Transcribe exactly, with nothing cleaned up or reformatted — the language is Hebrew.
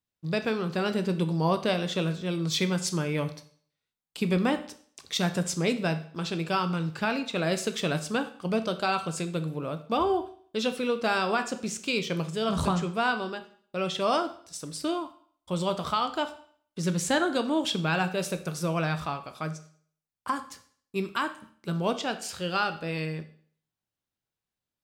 הרבה פעמים נותנת את הדוגמאות האלה של, של נשים עצמאיות. כי באמת, כשאת עצמאית, ואת, מה שנקרא המנכ"לית של העסק של עצמך, הרבה יותר קל לך לשים את הגבולות. ברור, יש אפילו את הוואטסאפ עסקי, שמחזיר לך נכון. את התשובה, ואומר, שלוש שעות, תסמסו, חוזרות אחר כך, וזה בסדר גמור שבעלת עסק תחזור אליי אחר כך. אז את, אם את, למרות שאת שכירה